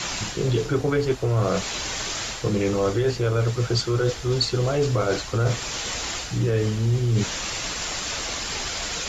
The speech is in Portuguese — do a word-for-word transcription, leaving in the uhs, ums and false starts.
Entendi. Porque eu conversei com uma, com uma menina uma vez e ela era professora do ensino mais básico, né? E aí